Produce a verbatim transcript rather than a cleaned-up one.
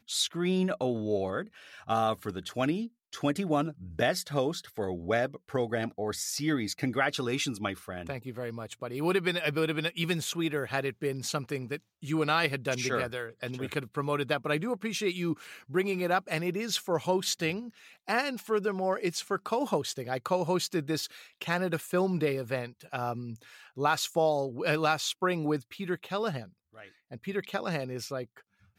Screen Award uh, for the twenty twenty-one Best Host for a Web Program or Series. Congratulations, my friend. Thank you very much, buddy. It would have been it would have been even sweeter had it been something that you and I had done sure. together, and sure. we could have promoted that. But I do appreciate you bringing it up, and it is for hosting, and furthermore, it's for co-hosting. I co-hosted this Canada Film Day event um, last fall, uh, last spring with Peter Kellahan. Right. And Peter Kellahan is like